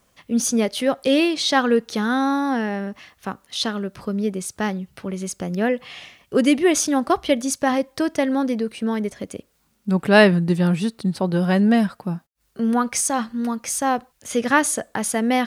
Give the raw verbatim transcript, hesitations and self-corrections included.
une signature, et Charles Quint, euh, enfin Charles Ier d'Espagne pour les Espagnols. Au début, elle signe encore, puis elle disparaît totalement des documents et des traités. Donc là, elle devient juste une sorte de reine-mère, quoi. Moins que ça, moins que ça. C'est grâce à sa mère